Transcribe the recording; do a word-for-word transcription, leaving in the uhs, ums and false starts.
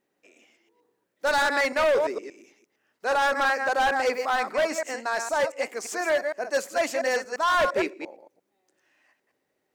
that I may know thee, that I might, that I may find grace in thy sight, and consider that this nation is thy people.